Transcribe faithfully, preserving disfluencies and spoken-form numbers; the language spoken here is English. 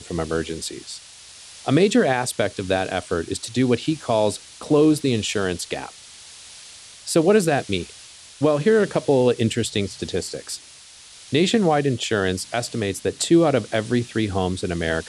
from emergencies. A major aspect of that effort is to do what he calls close the insurance gap. So what does that mean? Well, here are a couple of interesting statistics. Nationwide Insurance estimates that two out of every three homes in America